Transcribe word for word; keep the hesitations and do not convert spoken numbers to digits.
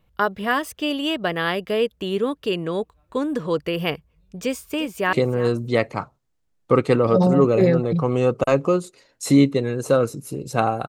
अभ्यास के लिए बनाए गए तीरों के नोक कुंद होते हैं, जिससे ज्यादा que no es de acá. Porque los otros Ok, lugares en donde he ok. comido tacos sí tienen esa, o sea,